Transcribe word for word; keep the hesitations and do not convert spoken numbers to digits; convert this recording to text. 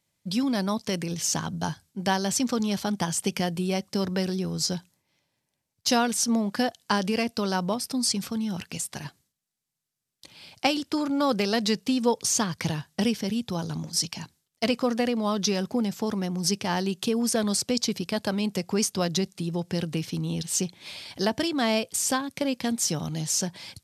Di una notte del Sabba, dalla Sinfonia fantastica di Hector Berlioz. Charles Munch ha diretto la Boston Symphony Orchestra. È il turno dell'aggettivo sacra, riferito alla musica. Ricorderemo oggi alcune forme musicali che usano specificatamente questo aggettivo per definirsi. La prima è sacre canciones,